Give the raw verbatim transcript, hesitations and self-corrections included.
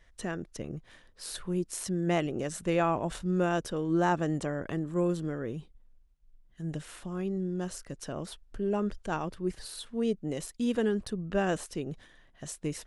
tempting, sweet-smelling as they are of myrtle, lavender, and rosemary, and the fine muscatels plumped out with sweetness even unto bursting, as they